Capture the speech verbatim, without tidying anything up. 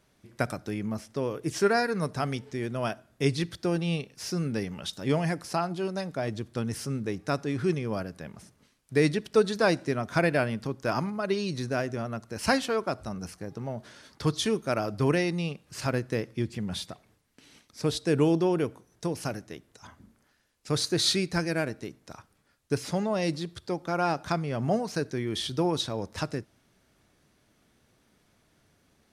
たかと言いますと、イスラエルの民というのはエジプトに住んでいました。よんひゃくさんじゅうねんかんエジプトに住んでいたというふうに言われています。でエジプト時代っていうのは彼らにとってあんまりいい時代ではなくて、最初良かったんですけれども、途中から奴隷にされていきました。そして労働力とされていった。そして虐げられていった。でそのエジプトから神はモーセという指導者を立てて、